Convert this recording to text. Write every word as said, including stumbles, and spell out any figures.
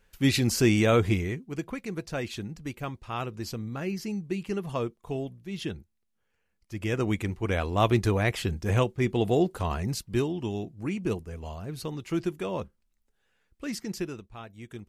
Vision C E O here with a quick invitation to become part of this amazing beacon of hope called Vision. Together we can put our love into action to help people of all kinds build or rebuild their lives on the truth of God. Please consider the part you can